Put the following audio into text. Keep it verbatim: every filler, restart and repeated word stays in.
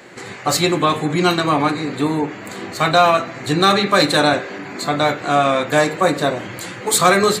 ਅਸੀਂ ਇਹਨੂੰ ਬਾਖੂਬੀ ਨਾਲ ਨਿਭਾਵਾਂਗੇ। ਜੋ ਸਾਡਾ ਜਿੰਨਾ ਵੀ ਭਾਈਚਾਰਾ ਹੈ, ਸਾਡਾ ਗਾਇਕ ਭਾਈਚਾਰਾ, ਉਹ ਸਾਰਿਆਂ ਨੂੰ